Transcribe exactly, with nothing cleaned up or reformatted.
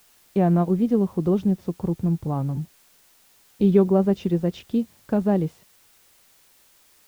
и она увидела художницу крупным планом. Ее глаза через очки казались